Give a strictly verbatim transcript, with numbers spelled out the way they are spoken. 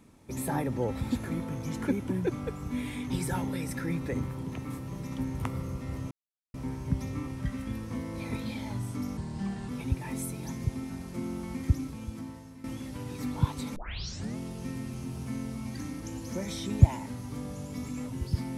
Excitable. He's creeping, he's creeping. He's always creeping. There he is. Can you guys see him? He's watching. Where's she at?